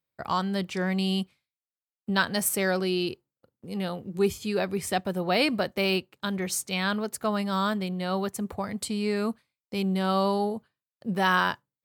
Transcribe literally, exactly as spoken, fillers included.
on the journey, not necessarily, you know, with you every step of the way, but they understand what's going on. They know what's important to you. They know that